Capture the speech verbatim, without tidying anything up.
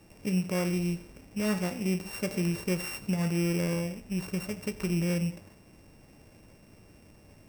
in poly. Then I was like, eh, this is such a useless module, like it's expected to learn